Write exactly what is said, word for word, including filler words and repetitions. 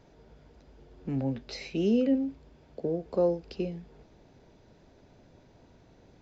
мультфильм куколки